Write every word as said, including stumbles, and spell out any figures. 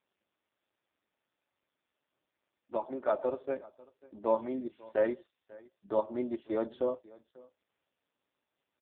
dos mil catorce, dos mil dieciséis, dos mil dieciocho,